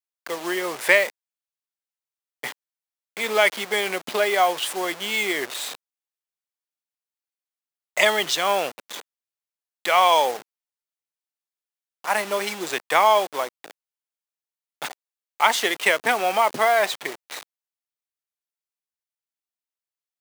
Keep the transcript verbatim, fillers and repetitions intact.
a real vet. He like he been in the playoffs for years. Aaron Jones, dog. I didn't know he was a dog like that. I should have kept him on my prize picks.